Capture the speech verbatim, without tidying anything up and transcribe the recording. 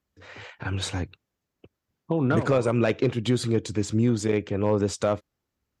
I'm just like, oh no, because I'm like introducing her to this music and all this stuff.